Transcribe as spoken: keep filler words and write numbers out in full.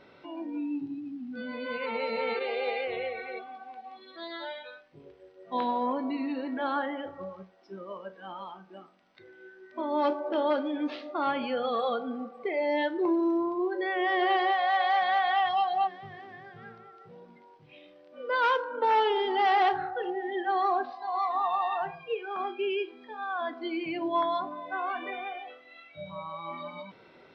어느 날 어쩌다가 어떤 사연 때문에 난 몰래 흘러서 여기까지 왔다네.